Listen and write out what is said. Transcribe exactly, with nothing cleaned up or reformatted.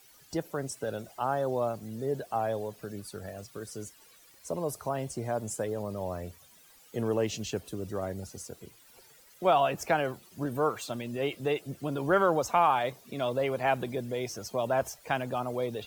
difference that an Iowa, mid-Iowa producer has versus some of those clients you had in, say, Illinois in relationship to a dry Mississippi? Well, it's kind of reversed. I mean, they, they when the river was high, you know, they would have the good basis. Well, that's kind of gone away this